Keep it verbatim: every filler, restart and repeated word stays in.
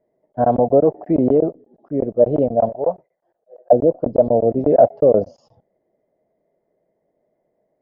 Nta mugore ukwiye kwirirwa ahinga ngo aze kujya mu buriri atoze.